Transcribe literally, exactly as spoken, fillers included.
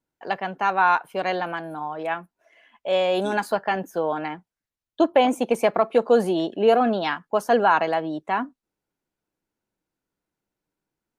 la cantava Fiorella Mannoia eh, in una sua canzone. Tu pensi che sia proprio così? L'ironia può salvare la vita?